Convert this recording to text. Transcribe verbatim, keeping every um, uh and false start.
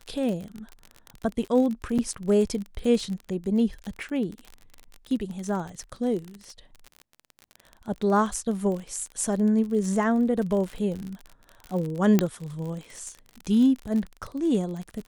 came, but the old priest waited patiently beneath a tree, keeping his eyes closed. At last a voice suddenly resounded above him, a wonderful voice, deep and clear like the